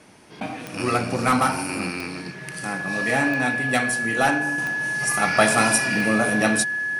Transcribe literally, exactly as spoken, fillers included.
bulan purnama. Hmm. Nah kemudian nanti jam sembilan sampai jam